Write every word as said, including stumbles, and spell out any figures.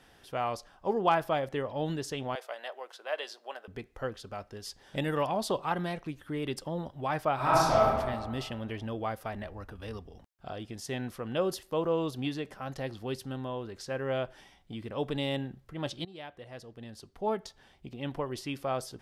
files over Wi-Fi if they're on the same Wi-Fi network. So that is one of the big perks about this. And it'll also automatically create its own Wi-Fi hotspot transmission when there's no Wi-Fi network available. Uh, you can send from notes, photos, music, contacts, voice memos, et cetera. You can open in pretty much any app that has open in support. You can import receive files to